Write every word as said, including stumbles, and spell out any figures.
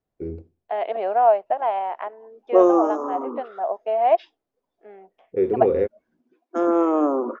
Ừ. À, em hiểu rồi, tức là anh chưa có một lần nào thuyết Ờ. trình mà ô kê hết. Ừm, Ừ, nhưng đúng mà rồi em. Ờ.